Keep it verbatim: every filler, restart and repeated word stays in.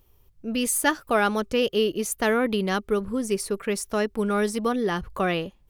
বিশ্বাস কৰা মতে এই ইষ্টাৰৰ দিনা প্ৰভু যীশু খ্ৰীষ্টই পুনৰ্জীৱন লাভ কৰে।